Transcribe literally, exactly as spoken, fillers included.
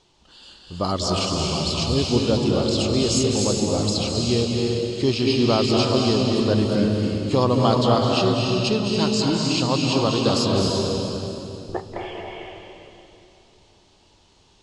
ورزش‌ها، ورزش‌های قدرتی، ورزش‌های استقامتی، ورزش‌های کششی، ورزش‌های مختلفی که حالا مطرح میشه، چه نوع تغذیه‌ای پیشنهاد میشه برای دسته‌بندی؟